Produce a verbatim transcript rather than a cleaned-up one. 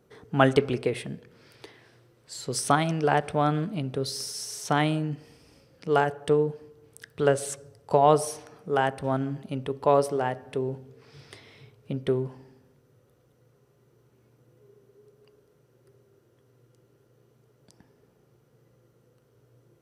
multiplication. So sine lat one into sine lat two plus cos lat one into cos lat two into